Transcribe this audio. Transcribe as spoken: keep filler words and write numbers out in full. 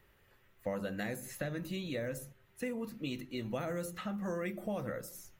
For the next seventeen years, they would meet in various temporary quarters.